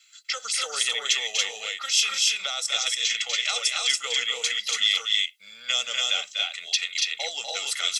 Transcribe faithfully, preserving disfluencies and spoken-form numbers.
Trevor Story hitting two oh eight. Christian Vasquez hitting two twenty. Alex Verdugo hitting two thirty-eight. None of that will continue. All of those guys